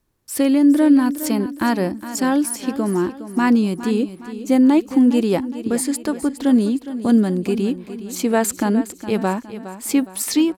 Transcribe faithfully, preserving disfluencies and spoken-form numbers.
शैलेन्द्र नाथ सेन आरो चार्ल्स हिगमआ मानियो दि जेन्नाय खुंगिरिया वशिष्ठपुत्रनि उनमोनगिरि शिवास्कन्द एबा शिव श्री